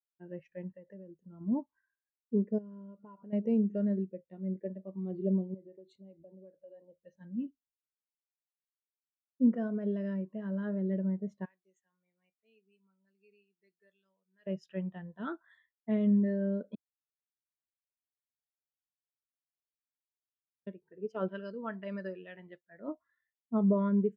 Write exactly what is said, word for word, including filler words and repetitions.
రెస్టారెంట్‌కయితే వెళ్తున్నాము. ఇంకా పాపనైతే ఇంట్లోనే వదిలిపెట్టాము. ఎందుకంటే పాపం మధ్యలో మళ్ళీ నిద్రొచ్చినా ఇబ్బంది పడతదని చెప్పేసని. ఇంకా మెల్లగా అయితే అలా వెళ్ళడం అయితే స్టార్ట్ చేసాం మేమైతే. ఇది మంగళగిరి దగ్గరలో ఉన్న రెస్టారెంట్ అంట. అండ్ ఇక్కడికి చాలా సార్లు కాదు, వన్ టైమ్ ఏదో ఎళ్ళాడని చెప్పాడు. ఆ! బావుంది.